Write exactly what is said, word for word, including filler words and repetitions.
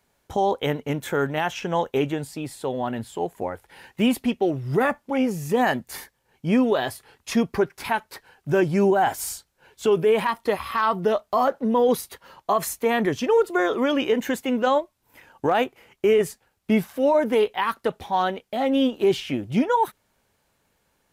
and international agencies, so on and so forth. These people represent U S to protect the U S. So they have to have the utmost of standards. You know what's very, really interesting though, right? Is before they act upon any issue, do you know